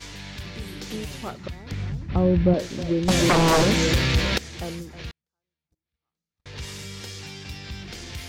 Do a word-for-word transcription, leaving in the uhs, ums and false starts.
Albert Winter and